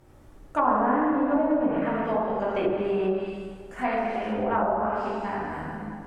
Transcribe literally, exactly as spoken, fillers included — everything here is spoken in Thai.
ก่อนหน้านี้ก็ไม่ได้เห็นทำตัวปกติดีใครจะไปรู้เราว่าคิดแบบนั้น